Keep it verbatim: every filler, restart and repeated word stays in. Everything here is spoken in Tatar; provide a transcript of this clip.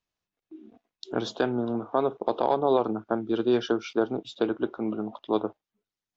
Рөстәм Миңнеханов ата-аналарны һәм биредә яшәүчеләрне истәлекле көн белән котлады.